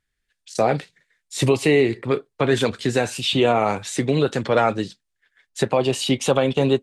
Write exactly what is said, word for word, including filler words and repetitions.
sabe? Se você, por exemplo, quiser assistir a segunda temporada, você pode assistir que você vai entender